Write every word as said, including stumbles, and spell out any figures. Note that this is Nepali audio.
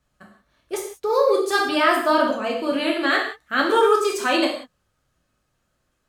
यस्तो उच्च ब्याज दर भएको ऋणमा हाम्रो रुचि छैन।